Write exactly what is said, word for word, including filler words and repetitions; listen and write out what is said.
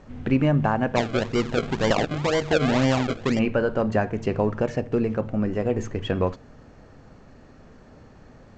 Premium banner pack भी update कर चुका है। अगर नए हैं आपको नहीं पता तो आप जाके चेकआउट कर सकते हो, लिंक आपको मिल जाएगा डिस्क्रिप्शन बॉक्स।